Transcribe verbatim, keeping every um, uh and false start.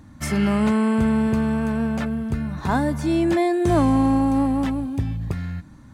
その初めの